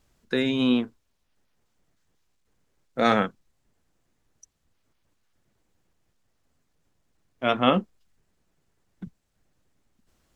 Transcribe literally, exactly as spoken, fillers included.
Tem. Ah, aham.